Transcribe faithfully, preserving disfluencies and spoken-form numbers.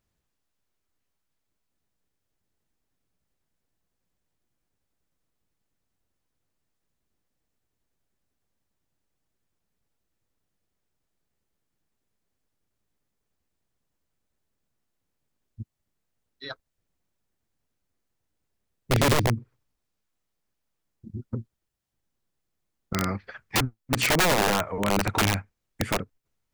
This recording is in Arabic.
آه. بتحب تشربها ولا ولا تاكلها؟ في فرق.